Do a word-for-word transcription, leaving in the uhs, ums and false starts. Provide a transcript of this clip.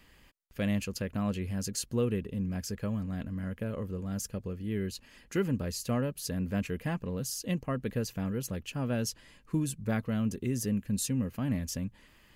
Financial technology has exploded in Mexico and Latin America over the last couple of years, driven by startups and venture capitalists, in part because founders like Chavez, whose background is in consumer financing,